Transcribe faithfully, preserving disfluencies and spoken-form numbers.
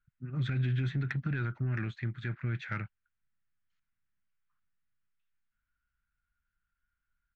O sea, yo, yo siento que podrías acomodar los tiempos y aprovechar.